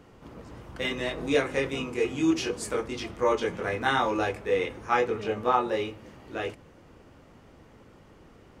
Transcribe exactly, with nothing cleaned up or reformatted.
And uh, we are having a huge strategic project right now, like the Hydrogen Valley, like